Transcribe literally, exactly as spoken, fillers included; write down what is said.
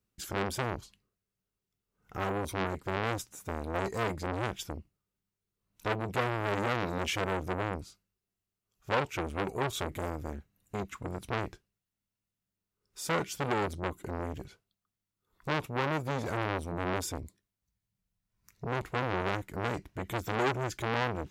for themselves. And I want to make their nests there, lay eggs and hatch them. They will gather their young in the shadow of the wings. Vultures will also gather there, each with its mate. Search the Lord's book and read it. Not one of these animals will be missing. Not one will lack a mate, because the Lord has commanded